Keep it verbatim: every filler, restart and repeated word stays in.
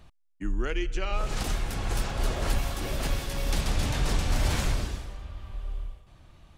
You ready, John?